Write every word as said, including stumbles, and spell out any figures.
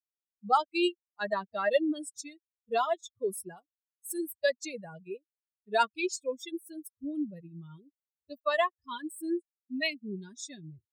باقٕے اداکارن منٛز چھِ راج کھوسلا سٕنٛز کچے دھاگے، راکیش روشن سٕنٛز خون بٔری مانگ تہٕ فرح خان سٕنٛز میں ہوں نا شٲمِل۔